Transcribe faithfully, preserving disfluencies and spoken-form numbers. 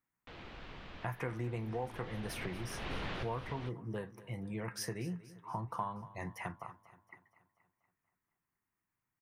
After leaving Walter Industries, Walter lived in New York City, Hong Kong, and Tampa.